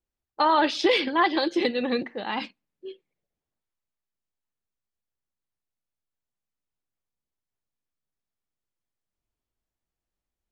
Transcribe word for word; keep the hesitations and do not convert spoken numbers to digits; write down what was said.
哦，是腊肠犬真的很可爱。